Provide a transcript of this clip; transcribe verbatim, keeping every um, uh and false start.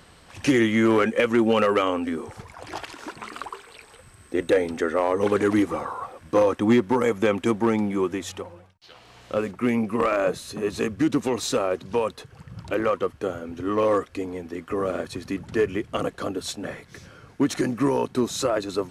Kill you and everyone around you. The dangers all over the river, but we brave them to bring you this story. Uh, the green grass is a beautiful sight, but a lot of times lurking in the grass is the deadly anaconda snake, which can grow to sizes of